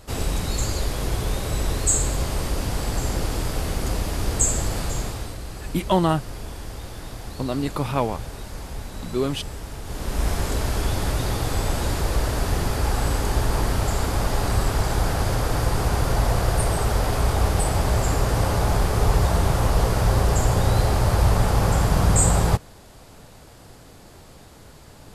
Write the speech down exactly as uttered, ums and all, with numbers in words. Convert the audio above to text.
I ona... Ona mnie kochała. Byłem...